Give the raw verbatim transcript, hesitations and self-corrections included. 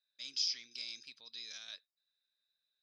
mainstream game, people do that.